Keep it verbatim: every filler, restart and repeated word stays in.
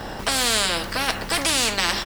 เออก็ก็ดีนะ